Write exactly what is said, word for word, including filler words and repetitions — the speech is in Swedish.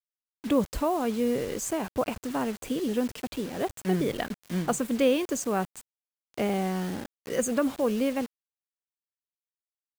då tar ju Säpo ett varv till runt kvarteret med mm. bilen. Mm. Alltså för det är inte så att eh, alltså de håller ju väldigt